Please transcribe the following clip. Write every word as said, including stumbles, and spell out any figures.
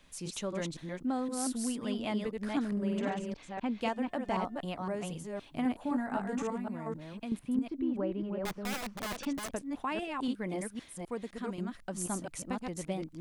These children, most sweetly and becomingly dressed, had gathered about Aunt Rosie in a corner of the drawing room, and seemed to be waiting with intense but quiet eagerness for the coming of some expected event.